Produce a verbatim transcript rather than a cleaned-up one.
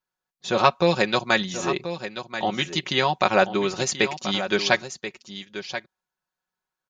Ce rapport est normalisé en multipliant par la dose respective de chaque